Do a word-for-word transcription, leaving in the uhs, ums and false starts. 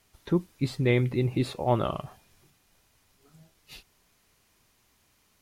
Tuck is named in his honor.